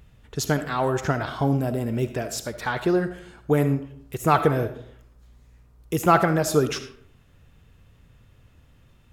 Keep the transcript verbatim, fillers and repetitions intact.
to spend hours trying to hone that in and make that spectacular when it's not going to, it's not going to necessarily tr-